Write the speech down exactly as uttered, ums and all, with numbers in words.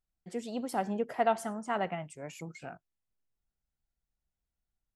就是一不小心就开到乡下的感觉，是不是？